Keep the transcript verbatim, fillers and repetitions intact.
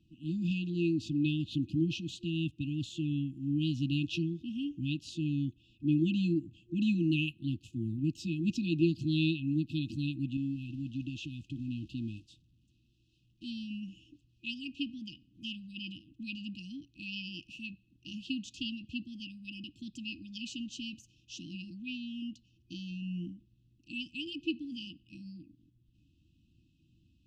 you're handling some now some commercial stuff, but also residential, mm-hmm. right? So, I mean, what do you what do you not look for? What's a, what's an ideal client, and what kind of client would you uh, would you dish off to one of your teammates? Um, I like people that, that are ready to ready to go. I have a huge team of people that are ready to cultivate relationships, show you around. Um, I, I like people that are